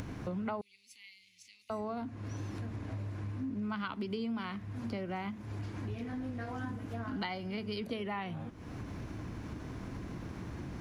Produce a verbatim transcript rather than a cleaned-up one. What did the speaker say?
Tưởng đâu vô xe, xe ô tô á. Mà họ bị điên mà, trừ ra. Đây cái kiểu chi đây.